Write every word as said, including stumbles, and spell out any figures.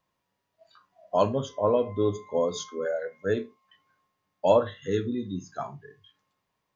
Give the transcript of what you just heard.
Almost all of those costs were waived or heavily discounted.